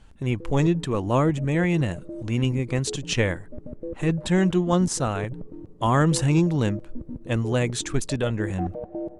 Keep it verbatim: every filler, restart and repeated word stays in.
and he pointed to a large marionette leaning against a chair, head turned to one side, arms hanging limp, and legs twisted under him.